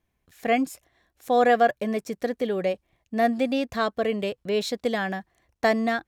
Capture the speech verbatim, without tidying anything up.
friends Forever എന്ന ചിത്രത്തിലൂടെ നന്ദിനി ഥാപ്പറിന്റെ വേഷത്തിലാണ് തന്ന